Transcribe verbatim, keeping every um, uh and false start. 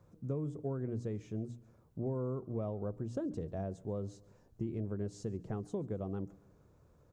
those organizations were well represented, as was the Inverness City Council. Good on them.